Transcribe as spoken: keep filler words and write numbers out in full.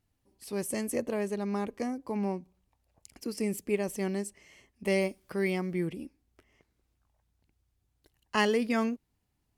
su esencia a través de la marca como sus inspiraciones de Korean Beauty. Ale Young